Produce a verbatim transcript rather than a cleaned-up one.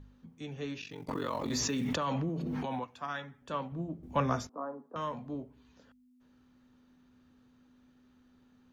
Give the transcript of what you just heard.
In Haitian Creole, you say tambour one more time, tambour one last time, tambour.